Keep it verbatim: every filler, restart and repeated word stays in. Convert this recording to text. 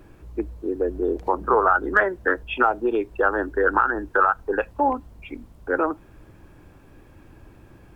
de control alimente și la direcție avem permanență la telefon și sperăm